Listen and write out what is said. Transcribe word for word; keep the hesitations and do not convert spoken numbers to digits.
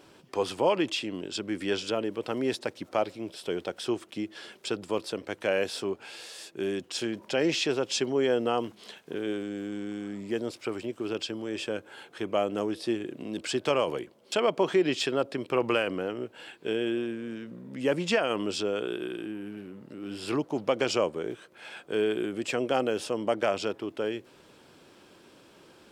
pozwolić im, żeby wjeżdżali, bo tam jest taki parking, stoją taksówki przed dworcem P K S u. Czy częściej zatrzymuje nam, jeden z przewoźników zatrzymuje się chyba na ulicy Przytorowej. Trzeba pochylić się nad tym problemem. Ja widziałem, że z luków bagażowych wyciągane są bagaże tutaj.